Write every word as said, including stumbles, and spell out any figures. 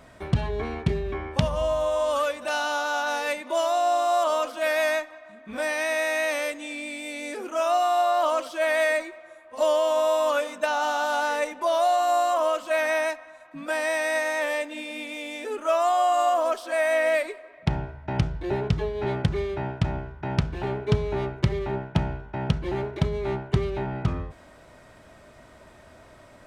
Ой, дай Боже мені грошей, ой, дай Боже мені грошей.